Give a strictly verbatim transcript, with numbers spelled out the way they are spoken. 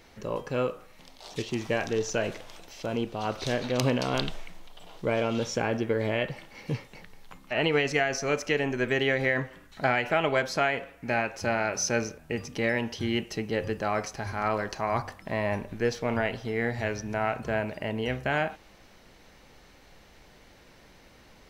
adult coat. So she's got this like funny bob cut going on right on the sides of her head. Anyways guys, so let's get into the video here. Uh, I found a website that uh, says it's guaranteed to get the dogs to howl or talk, and this one right here has not done any of that.